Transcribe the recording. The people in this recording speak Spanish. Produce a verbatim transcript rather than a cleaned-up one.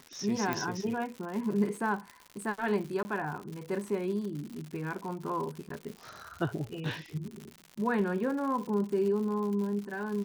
Sí, sí, Mira, sí, admiro sí. eso, ¿eh? Esa, esa valentía para meterse ahí y, y pegar con todo, fíjate. Eh, bueno, yo no, como te digo, no, no he entrado en